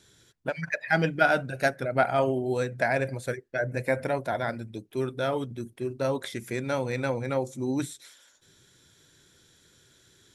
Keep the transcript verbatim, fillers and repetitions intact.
لما كانت حامل بقى الدكاترة بقى، وانت عارف مصاريف بقى الدكاترة، وتعالى عند الدكتور ده والدكتور ده، واكشف هنا وهنا وهنا وفلوس.